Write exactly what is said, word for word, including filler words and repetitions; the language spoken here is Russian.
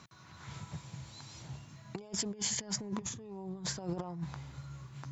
я тебе сейчас напишу его в инстаграм